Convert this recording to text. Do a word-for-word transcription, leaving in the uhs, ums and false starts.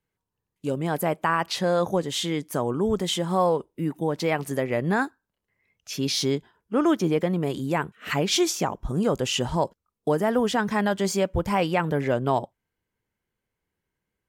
有没有在搭车或者是走路的时候遇过这样子的人呢？其实露露姐姐跟你们一样，还是小朋友的时候，我在路上看到这些不太一样的人哦。